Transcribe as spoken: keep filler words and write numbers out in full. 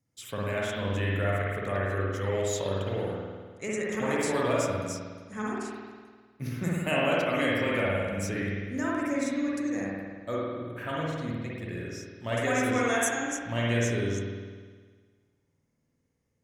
It's from National Geographic photographer Joel Sartor. Is it twenty-four lessons? How much? How much? I'm going to click on it and see. No, because you would do that. Oh, how much do you think it is? My guess is twenty-four lessons? My guess is